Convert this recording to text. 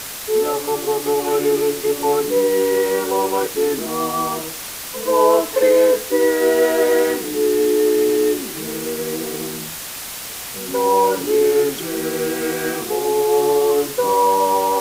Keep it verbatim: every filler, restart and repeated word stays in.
Яко благоволите помиловать нас, воскресенье, но не живо.